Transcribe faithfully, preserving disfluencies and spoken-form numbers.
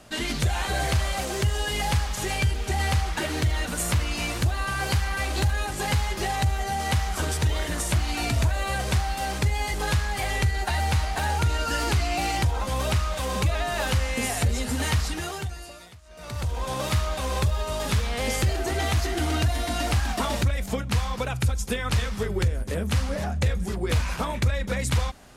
Down everywhere, everywhere, everywhere. I don't play baseball.